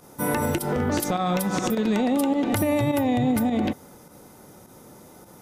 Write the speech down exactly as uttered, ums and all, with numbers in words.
सांस लेते हैं